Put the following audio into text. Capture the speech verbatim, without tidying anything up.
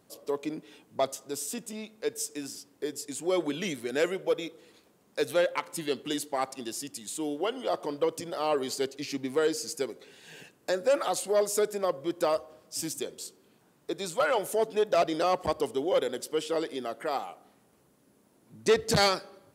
talking, but the city it's, is it's, it's where we live, and everybody is very active and plays part in the city. So when we are conducting our research, it should be very systemic. And then as well, setting up better systems. It is very unfortunate that in our part of the world, and especially in Accra, data